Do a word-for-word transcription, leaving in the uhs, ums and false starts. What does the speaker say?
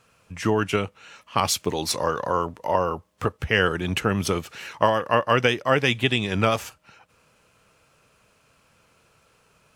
Georgia hospitals are are are prepared in terms of are are, are they are they getting enough